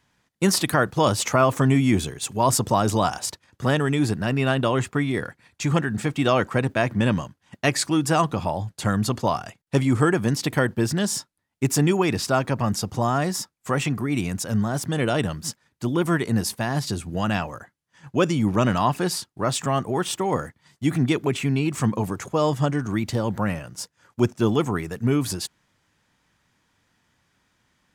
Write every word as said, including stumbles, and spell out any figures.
Instacart Plus trial for new users while supplies last. Plan renews at ninety-nine dollars per year. two hundred fifty dollars credit back minimum. Excludes alcohol. Terms apply. Have you heard of Instacart Business? It's a new way to stock up on supplies, fresh ingredients, and last-minute items delivered in as fast as one hour. Whether you run an office, restaurant, or store, you can get what you need from over twelve hundred retail brands with delivery that moves as